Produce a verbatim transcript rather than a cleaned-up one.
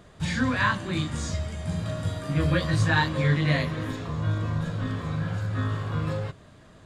True athletes, you can witness that here today.